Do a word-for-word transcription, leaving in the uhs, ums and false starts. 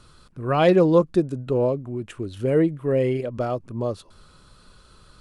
The rider looked at the dog, which was very gray about the muzzle.